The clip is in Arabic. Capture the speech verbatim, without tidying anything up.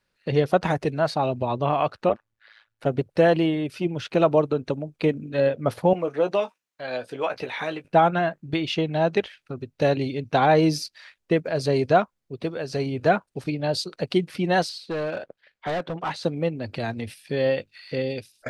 هي فتحت الناس على بعضها اكتر. فبالتالي في مشكلة برضو، انت ممكن آه، مفهوم الرضا آه، في الوقت الحالي بتاعنا بقي شيء نادر. فبالتالي انت عايز تبقى زي ده وتبقى زي ده، وفي ناس اكيد في ناس آه، حياتهم احسن منك يعني في آه،